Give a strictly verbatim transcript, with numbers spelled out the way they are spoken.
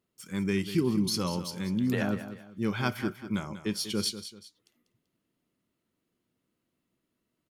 and they heal themselves, and you yeah, have yeah. you know half your no. It's just